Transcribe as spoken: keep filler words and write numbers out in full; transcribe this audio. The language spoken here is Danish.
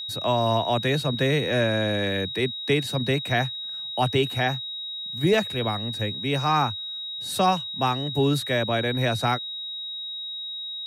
og, og det, som det, øh, det, det, som det kan. Og det kan virkelig mange ting. Vi har så mange budskaber i den her sang.